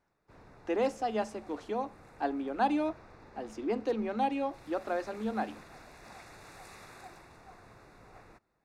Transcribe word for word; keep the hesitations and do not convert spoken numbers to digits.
Teresa ya se cogió al millonario, al sirviente del millonario y otra vez al millonario.